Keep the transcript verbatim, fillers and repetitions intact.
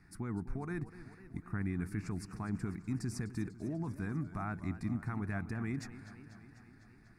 As we're reported, Ukrainian officials claim to have intercepted all of them, but it didn't come without damage.